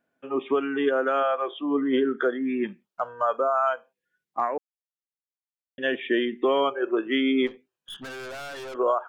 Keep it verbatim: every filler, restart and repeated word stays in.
نصلي على رسوله الكريم أما بعد أعوذ من الشيطان الرجيم بسم الله الرحمن